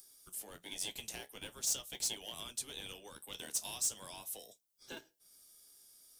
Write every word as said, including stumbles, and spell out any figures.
for it, because you can tack whatever suffix you want onto it and it'll work, whether it's awesome or awful.